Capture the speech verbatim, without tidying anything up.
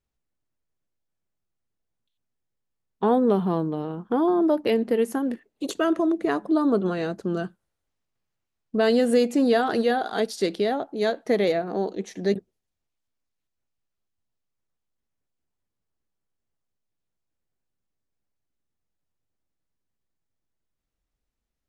Allah Allah. Ha bak enteresan bir. Hiç ben pamuk yağı kullanmadım hayatımda. Ben ya zeytinyağı ya ayçiçek yağı ya tereyağı. O üçlü de.